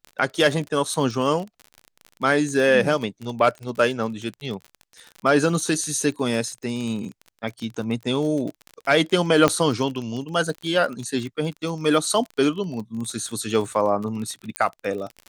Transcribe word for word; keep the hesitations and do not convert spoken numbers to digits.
Aqui a gente tem o São João, mas é, hum. realmente não bate no daí não, de jeito nenhum. Mas eu não sei se você conhece, tem aqui também tem o... Aí tem o melhor São João do mundo, mas aqui em Sergipe a gente tem o melhor São Pedro do mundo. Não sei se você já ouviu falar no município de Capela.